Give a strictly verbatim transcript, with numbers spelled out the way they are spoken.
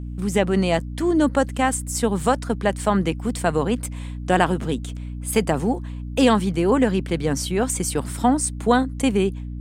vous abonner à tous nos podcasts sur votre plateforme d'écoute favorite dans la rubrique « C'est à vous » et en vidéo, le replay bien sûr, c'est sur france point t v.